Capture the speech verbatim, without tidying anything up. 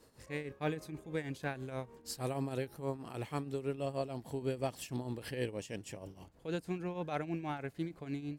خیر، حالتون خوبه انشالله؟ سلام علیکم، الحمدلله حالم خوبه، وقت شما بخیر باشه انشالله. خودتون رو برامون معرفی میکنین؟